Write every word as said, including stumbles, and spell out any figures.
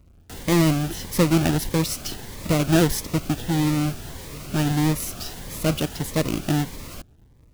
And so when I was first diagnosed, it became my newest subject to study. And